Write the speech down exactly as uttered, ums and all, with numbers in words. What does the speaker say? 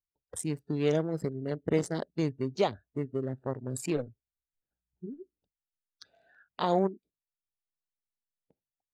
si estuviéramos en una empresa desde ya, desde la formación. ¿Mm? Aún